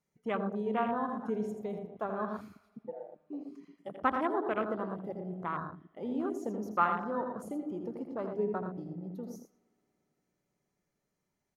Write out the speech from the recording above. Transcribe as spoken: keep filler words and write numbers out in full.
ti ammirano, ti rispettano. Parliamo però della maternità. Io, se non sbaglio, ho sentito che tu hai due bambini, giusto?